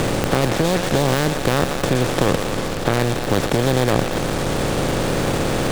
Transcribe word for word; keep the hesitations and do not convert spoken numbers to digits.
I just know I've got to the foot, and we're giving it up.